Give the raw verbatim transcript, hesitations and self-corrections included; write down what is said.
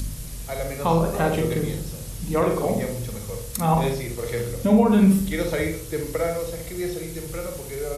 a la menor I'll attach it to the article. Mucho mejor. Oh. Es decir, por ejemplo, no more than quiero salir temprano, ¿sabes qué? Voy a salir temprano porque